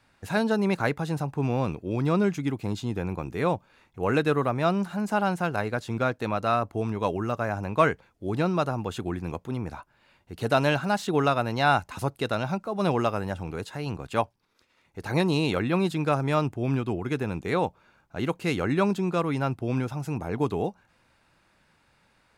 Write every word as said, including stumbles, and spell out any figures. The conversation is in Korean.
사연자님이 가입하신 상품은 오 년을 주기로 갱신이 되는 건데요. 원래대로라면 한 살 한 살 나이가 증가할 때마다 보험료가 올라가야 하는 걸 오 년마다 한 번씩 올리는 것뿐입니다. 계단을 하나씩 올라가느냐 다섯 계단을 한꺼번에 올라가느냐 정도의 차이인 거죠. 당연히 연령이 증가하면 보험료도 오르게 되는데요. 이렇게 연령 증가로 인한 보험료 상승 말고도